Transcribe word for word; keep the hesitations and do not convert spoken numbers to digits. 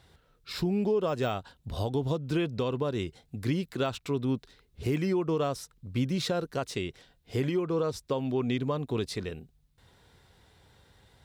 শুঙ্গ রাজা ভগভদ্রের দরবারে গ্রীক রাষ্ট্রদূত হেলিওডোরাস বিদিশার কাছে হেলিওডোরাস স্তম্ভ নির্মাণ করেছিলেন।